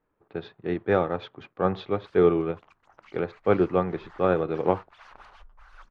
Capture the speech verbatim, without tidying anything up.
jäi pearaskus prantslaste õlule, kellest paljud langesid laevade lahkumisel.